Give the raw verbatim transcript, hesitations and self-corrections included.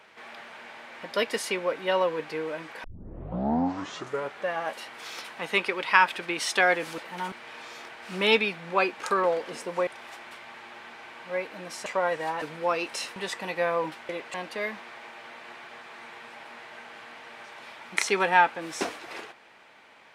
I'd like to see what yellow would do. I'm nervous about that. I think it would have to be started with, and I'm, maybe white pearl is the way. Right in the center. Try that. White. I'm just going to go hit it center and see what happens.